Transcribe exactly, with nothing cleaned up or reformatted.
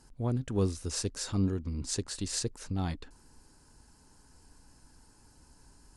When it was the six hundred and sixty-sixth night,